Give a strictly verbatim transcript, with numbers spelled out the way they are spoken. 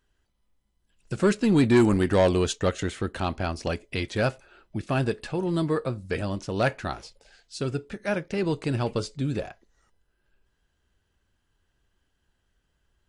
The first thing we do when we draw Lewis structures for compounds like H F, we find the total number of valence electrons. So the periodic table can help us do that.